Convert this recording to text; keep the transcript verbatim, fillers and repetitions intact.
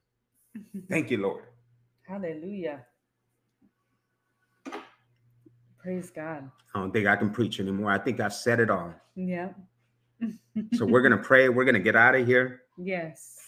Thank you, Lord. Hallelujah. Praise God. I don't think I can preach anymore. I think I've said it all. Yeah. So we're going to pray. We're going to get out of here. Yes.